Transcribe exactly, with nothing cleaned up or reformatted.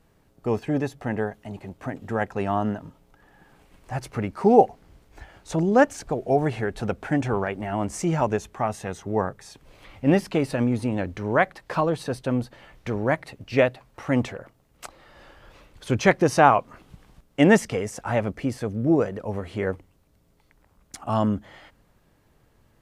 go through this printer and you can print directly on them. That's pretty cool. So let's go over here to the printer right now and see how this process works. In this case, I'm using a Direct Color Systems DirectJet printer. So check this out. In this case, I have a piece of wood over here. Um,